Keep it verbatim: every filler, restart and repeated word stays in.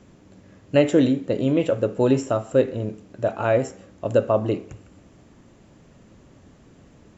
naturally the image of the police suffered in the eyes of the public